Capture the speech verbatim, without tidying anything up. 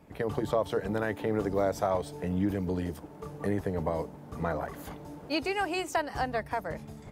I became a police officer, and then I came to the Glass House, and you didn't believe anything about my life. You do know he's done undercover.